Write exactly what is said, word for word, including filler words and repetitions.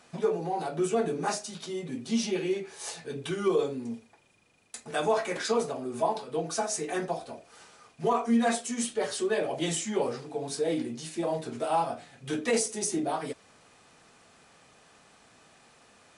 Au bout d'un moment, on a besoin de mastiquer, de digérer, de, euh, d'avoir quelque chose dans le ventre. Donc ça, c'est important. Moi, une astuce personnelle, alors bien sûr, je vous conseille les différentes barres, de tester ces barres.